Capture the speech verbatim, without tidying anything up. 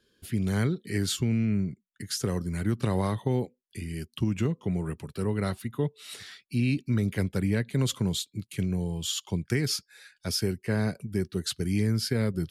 Al final es un extraordinario trabajo eh, tuyo como reportero gráfico y me encantaría que nos, cono- que nos contés acerca de tu experiencia, de